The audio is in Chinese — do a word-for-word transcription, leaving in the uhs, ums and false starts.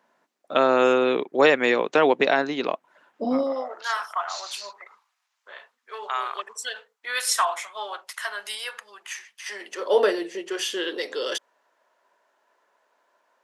呃，我也没有，但是我被安利了。哦，那好呀，我之后可以。对，因为我、啊、我就是因为小时候我看的第一部剧剧，就欧美的剧，就是那个。